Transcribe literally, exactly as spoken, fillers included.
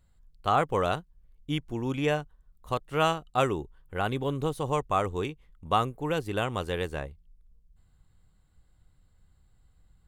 তাৰ পৰা ই পুৰুলীয়া, খটৰা আৰু ৰাণীবন্ধ চহৰ পাৰ হৈ বাংকুৰা জিলাৰ মাজেৰে যায়।